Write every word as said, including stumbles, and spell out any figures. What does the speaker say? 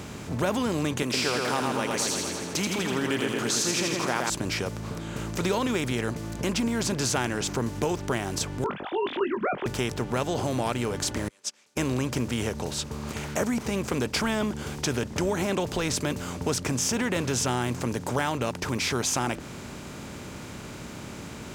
Revel and Lincoln share a common legacy, deeply rooted in precision craftsmanship. For the all-new Aviator, engineers and designers from both brands work closely to replicate the Revel home audio experience in Lincoln vehicles. Everything from the trim to the door handle placement was considered and designed from the ground up to ensure sonic